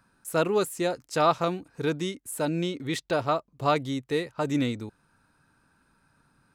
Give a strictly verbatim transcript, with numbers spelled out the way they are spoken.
ಸರ್ವಸ್ಯ ಚಾಹಂ ಹೃದಿ ಸನ್ನಿವಿಷ್ಟಃ ಭ ಗೀತೆ ಹದಿನೈದು.